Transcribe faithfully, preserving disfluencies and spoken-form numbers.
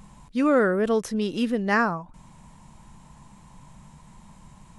You are a riddle to me even now.